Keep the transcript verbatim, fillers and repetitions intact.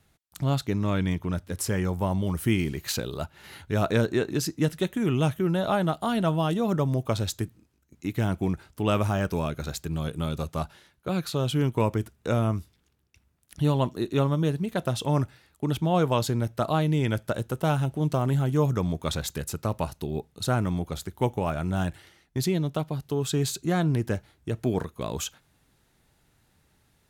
laskin noin, niin kuin, että, että se ei ole vaan mun fiiliksellä. Ja, ja, ja, ja, ja kyllä, kyllä ne aina, aina vaan johdonmukaisesti ikään kuin tulee vähän etuaikaisesti noi, noi tota, kahdeksan synkoopit, ähm, jolloin, jolloin mä mietin, mikä tässä on, kunnes mä oivalsin, että ai niin, että, että tämähän kun tää on ihan johdonmukaisesti, että se tapahtuu säännönmukaisesti koko ajan näin, niin siinä on tapahtuu siis jännite ja purkaus.